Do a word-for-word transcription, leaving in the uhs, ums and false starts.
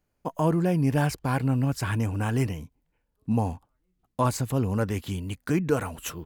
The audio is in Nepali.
म अरूलाई निराश पार्न नचाहने हुनाले नै म असफल हुनदेखि निकै डराउँछु।